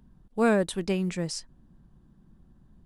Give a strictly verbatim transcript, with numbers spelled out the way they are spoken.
Words were dangerous.